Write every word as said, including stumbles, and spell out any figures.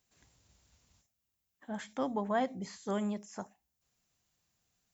а что бывает бессонница